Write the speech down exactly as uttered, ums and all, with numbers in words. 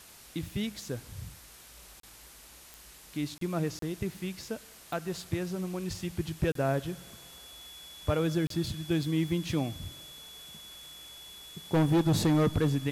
e fixa, que estima a receita e fixa a despesa no município de Piedade para o exercício de dois mil e vinte e um. Convido o senhor presidente